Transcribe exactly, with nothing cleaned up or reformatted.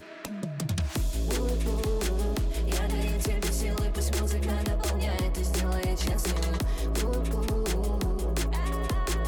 Я даю тебе силы, пусть музыка наполняет и сделает счастливым.